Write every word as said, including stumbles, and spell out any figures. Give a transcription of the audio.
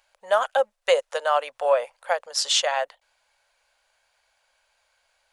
"Not a bit the naughty boy," cried Missus Shadd.